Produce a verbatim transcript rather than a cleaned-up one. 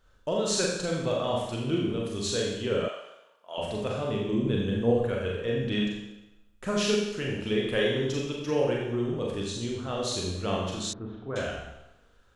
On a September afternoon of the same year, after the honeymoon in Minorca had ended, Cushat Prinkly came into the drawing-room of his new house in Grantchester Square.